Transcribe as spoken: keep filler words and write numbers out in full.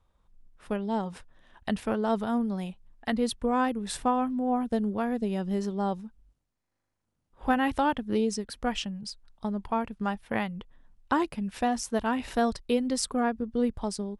For love, and for love only, and his bride was far more than worthy of his love. When I thought of these expressions on the part of my friend, I confess that I felt indescribably puzzled.